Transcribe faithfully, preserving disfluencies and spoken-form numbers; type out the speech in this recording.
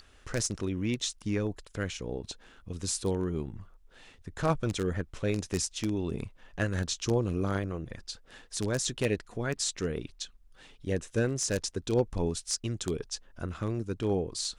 presently reached the oak threshold of the storeroom. The carpenter had planed this duly, and had drawn a line on it, so as to get it quite straight. He had then set the doorposts into it, and hung the doors.